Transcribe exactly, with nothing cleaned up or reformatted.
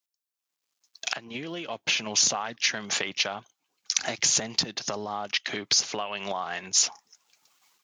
A newly optional side trim feature accented the large coupe's flowing lines.